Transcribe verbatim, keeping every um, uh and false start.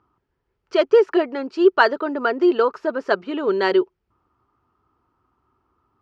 ఛత్తీస్గఢ్ నుంచి పదకొండు మంది లోక్సభ సభ్యులు ఉన్నారు.